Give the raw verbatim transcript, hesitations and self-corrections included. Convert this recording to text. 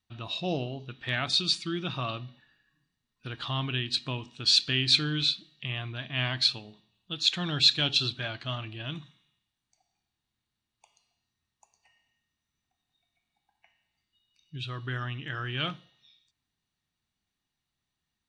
the hole that passes through the hub that accommodates both the spacers and the axle. Let's turn our sketches back on again. Here's our bearing area.